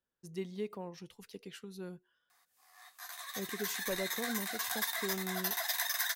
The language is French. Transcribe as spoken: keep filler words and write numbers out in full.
se délier quand je trouve qu'il y a quelque chose euh, avec lequel je suis pas d'accord, mais en fait je pense que euh,